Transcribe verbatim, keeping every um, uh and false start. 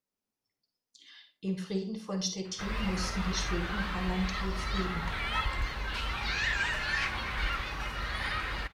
Im Frieden von Stettin mussten die Schweden Halland aufgeben.